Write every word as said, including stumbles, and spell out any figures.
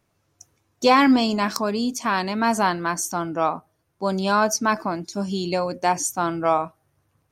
گر می نخوری طعنه مزن مستان را، بنیاد مکن تو حیله و دستان را.